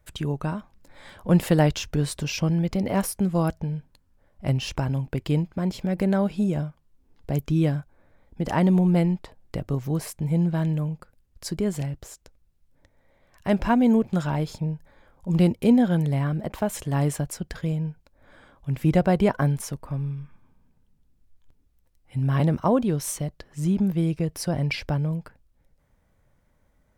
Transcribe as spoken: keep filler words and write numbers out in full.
Yoga und vielleicht spürst du schon mit den ersten Worten, Entspannung beginnt manchmal genau hier, bei dir, mit einem Moment der bewussten Hinwendung zu dir selbst. Ein paar Minuten reichen, um den inneren Lärm etwas leiser zu drehen und wieder bei dir anzukommen. In meinem Audioset Sieben Wege zur Entspannung